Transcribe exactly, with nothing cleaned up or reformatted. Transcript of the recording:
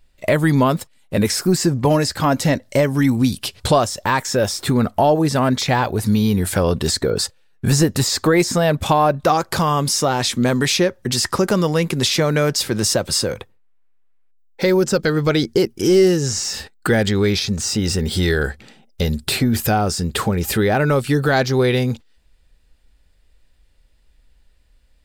every month and exclusive bonus content every week, plus access to an always-on chat with me and your fellow discos. Visit disgracelandpod.com slash membership or just click on the link in the show notes for this episode. Hey, what's up, everybody? It is graduation season here in two thousand twenty-three. I don't know if you're graduating.